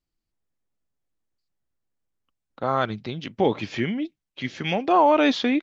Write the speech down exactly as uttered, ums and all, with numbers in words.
Cara, entendi. Pô, que filme, que filmão da hora isso aí,